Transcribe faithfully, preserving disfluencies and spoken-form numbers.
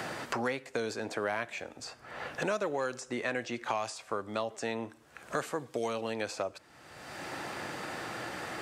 break those interactions. In other words, the energy cost for melting or for boiling a substance.